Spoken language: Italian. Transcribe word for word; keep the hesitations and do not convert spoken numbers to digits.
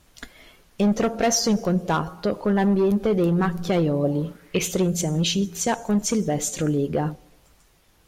Entrò presto in contatto con l'ambiente dei macchiaioli e strinse amicizia con Silvestro Lega.